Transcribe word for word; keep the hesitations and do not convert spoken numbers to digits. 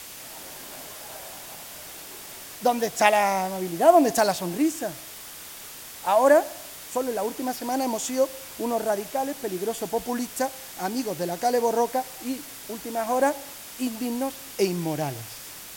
¿Dónde está la amabilidad? ¿Dónde está la sonrisa? Ahora, solo en la última semana hemos sido unos radicales, peligrosos populistas, amigos de la Kale Borroka y, últimas horas, indignos e inmorales.